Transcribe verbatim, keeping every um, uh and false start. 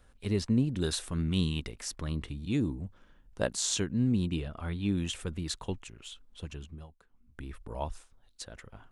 It is needless for me to explain to you that certain media are used for these cultures, such as milk, beef broth, et cetera.